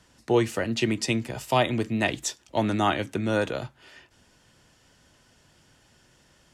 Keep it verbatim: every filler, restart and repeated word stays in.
boyfriend, Jimmy Tinker, fighting with Nate on the night of the murder.